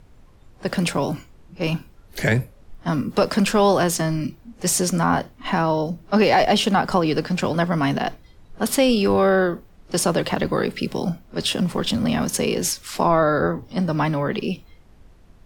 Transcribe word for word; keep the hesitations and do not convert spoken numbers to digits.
the control. Okay. Okay. Um, but control as in, this is not how... Okay, I, I should not call you the control. Never mind that. Let's say you're this other category of people, which unfortunately I would say is far in the minority.